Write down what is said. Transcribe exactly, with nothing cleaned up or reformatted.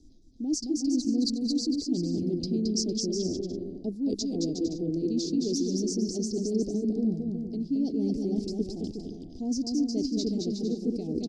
must have used most gruesome cunning in obtaining such a will, of which, however, poor lady, she was as innocent as the babe unborn, and he at length left the plot, positive that he should have a fit of the gout,